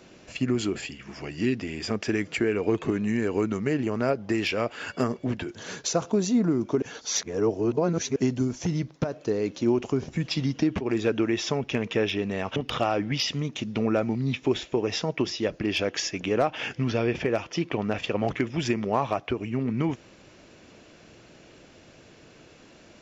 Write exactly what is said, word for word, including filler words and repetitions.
Philosophie. Vous voyez, des intellectuels reconnus et renommés, il y en a déjà un ou deux. Sarkozy, le collègue et de Philippe Patek et autres futilités pour les adolescents quinquagénaires. Contrat à huit SMIC dont la momie phosphorescente, aussi appelée Jacques Séguéla, nous avait fait l'article en affirmant que vous et moi raterions nos